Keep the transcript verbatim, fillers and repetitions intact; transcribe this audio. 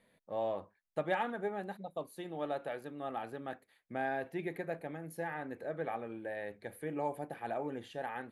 اه طب يا عم، بما ان احنا خالصين ولا تعزمنا ولا اعزمك، ما تيجي كده كمان ساعة نتقابل على الكافيه اللي هو فتح على اول الشارع